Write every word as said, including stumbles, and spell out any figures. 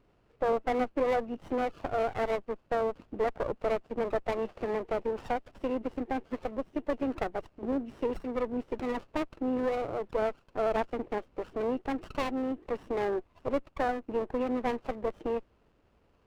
poufalnosti logicznych rezultatów bloku operacyjnego Panie Instrumentariusza. Chcielibyśmy Państwu serdecznie podziękować. W dniu dzisiejszym zrobiliście dla nas tak miło, że razem z pysznymi pączkami, pyszną rybką. Dziękujemy Wam serdecznie.